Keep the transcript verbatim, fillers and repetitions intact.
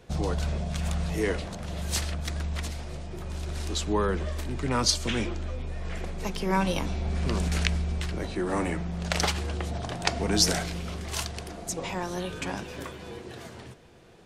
Ford, here. This word, can you pronounce it for me? Vecuronium. Hmm. Vecuronium. What is that? It's a paralytic drug.